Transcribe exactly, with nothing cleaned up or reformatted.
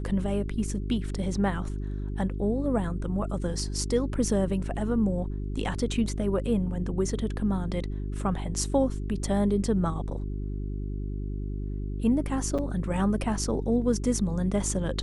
convey a piece of beef to his mouth, and all around them were others, still preserving for evermore the attitudes they were in when the wizard had commanded, "From henceforth be turned into marble." In the castle and round the castle all was dismal and desolate,